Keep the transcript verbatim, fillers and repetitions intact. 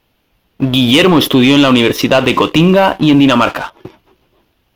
Guillermo estudió en la Universidad de Gotinga y en Dinamarca.